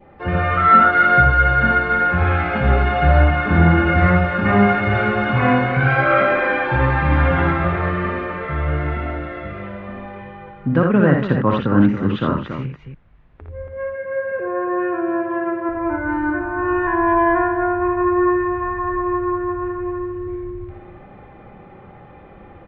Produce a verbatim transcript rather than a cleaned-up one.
Dobro večer, poštovani slušalci.